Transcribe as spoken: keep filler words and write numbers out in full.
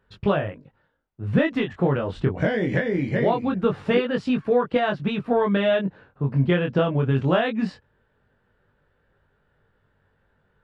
playing. Vintage Cordell Stewart. Hey, hey, hey. What would the fantasy forecast be for a man who can get it done with his legs?